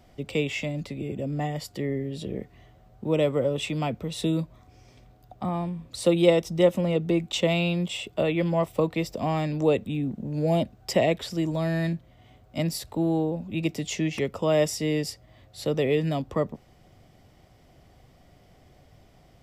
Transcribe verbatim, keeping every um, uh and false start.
education to get a master's or whatever else you might pursue. Um, so yeah, it's definitely a big change. Uh, you're more focused on what you want to actually learn in school. You get to choose your classes, so there is no prep.